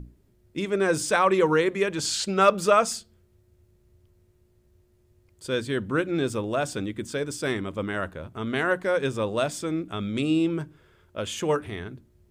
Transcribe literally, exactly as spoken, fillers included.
Even as Saudi Arabia just snubs us. It says here, Britain is a lesson. You could say the same of America. America is a lesson, a meme, a shorthand